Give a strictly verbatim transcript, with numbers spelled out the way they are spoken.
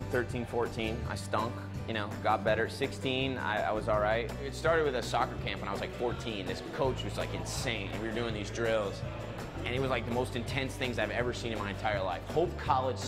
thirteen, fourteen, I stunk, you know, got better. sixteen, I, I was all right. It started with a soccer camp when I was like fourteen. This coach was like insane. We were doing these drills, and it was like the most intense things I've ever seen in my entire life. Hope College